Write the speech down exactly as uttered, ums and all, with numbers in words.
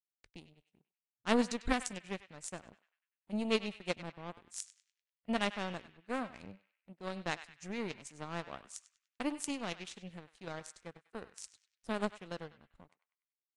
I was depressed and adrift myself, and you made me forget my bother. And then I found out you were going, and going back to dreariness as I was. I didn't see why we shouldn't have a few hours together first, so I left your letter in my pocket.